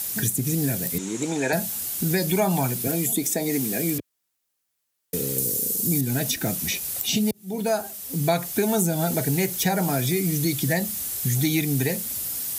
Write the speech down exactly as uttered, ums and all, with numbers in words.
kırk sekiz milyarda elli yedi milyara ve duran varlıklarına yüz seksen yedi milyara yüz milyona çıkartmış. Şimdi burada baktığımız zaman bakın net kar marjı yüzde ikiden yüzde yirmi bire